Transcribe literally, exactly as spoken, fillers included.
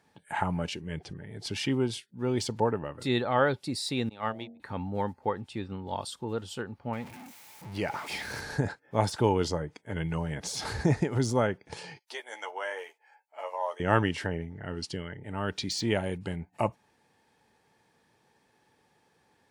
how much it meant to me. And so she was really supportive of it. Did R O T C and the Army become more important to you than law school at a certain point? Yeah. Law school was like an annoyance. It was like getting in the way of all the Army training I was doing. In R O T C, I had been up